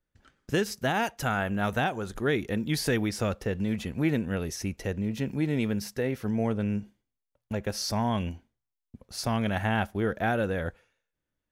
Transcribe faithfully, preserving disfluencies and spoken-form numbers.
This, that time, now that was great. And you say we saw Ted Nugent. We didn't really see Ted Nugent. We didn't even stay for more than like a song, song and a half. We were out of there.